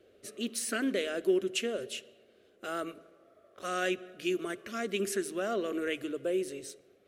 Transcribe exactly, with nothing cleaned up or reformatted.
Each Sunday I go to church. Um, I give my tithings as well on a regular basis.